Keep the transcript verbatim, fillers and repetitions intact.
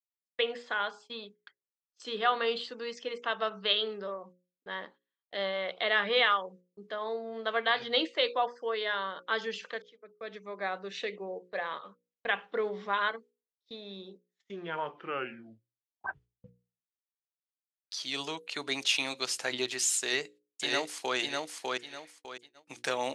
pensar se se realmente tudo isso que ele estava vendo, né, eh, era real. Então, na verdade, nem sei qual foi a a justificativa que o advogado chegou pra pra provar que sim, ela traiu. Aquilo que o Bentinho gostaria de ser e não foi, e não foi, e não foi. Então,